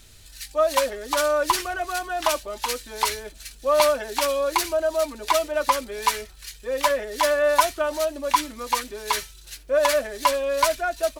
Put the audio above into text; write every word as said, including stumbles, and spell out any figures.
Wo ye yo imana mama makwampote. Wo yo imana mama nukwambela kwambe. Ye ye ye akamani madini magonde. Ye ye ye atata